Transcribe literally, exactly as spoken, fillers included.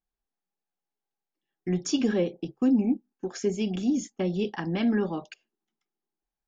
Le Tigray est connu pour ses églises taillées à même le roc.